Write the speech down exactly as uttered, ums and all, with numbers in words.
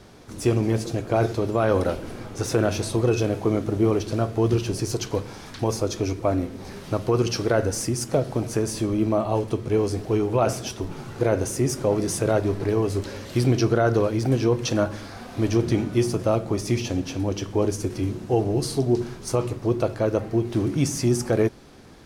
Cijenu mjesečne karte od dva eura za sve naše sugrađane koji imaju prebivalište na području Sisačko-moslavačke županije. Na području grada Siska koncesiju ima autoprijevoznik koji je u vlasništvu grada Siska. Ovdje se radi o prijevozu između gradova, između općina. Međutim, isto tako i Siščani će moći koristiti ovu uslugu svaki puta kada putuju iz Siska.